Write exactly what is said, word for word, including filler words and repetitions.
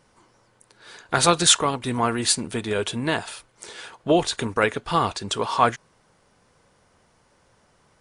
As I described in my recent video to Neff, water can break apart into a hydrogen